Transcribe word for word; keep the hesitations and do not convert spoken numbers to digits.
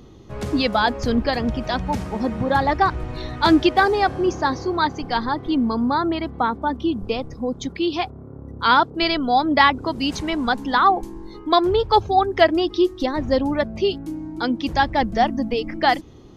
ये बात सुनकर अंकिता को बहुत बुरा लगा। अंकिता ने अपनी सासू माँ से कहा कि मम्मा, मेरे पापा की डेथ हो चुकी है, आप मेरे मॉम डैड को बीच में मत लाओ। मम्मी को फोन करने की क्या जरूरत थी। अंकिता का दर्द देखकर